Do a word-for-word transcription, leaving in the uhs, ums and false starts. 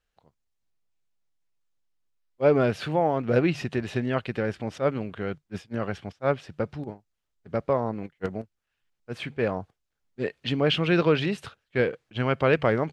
quoi. Ouais, bah souvent, hein, bah oui, c'était le seigneur qui était responsable, donc euh, le seigneur responsable, c'est Papou, hein. C'est papa, hein, donc euh, bon, pas super, hein. Mais j'aimerais changer de registre, parce que j'aimerais parler par exemple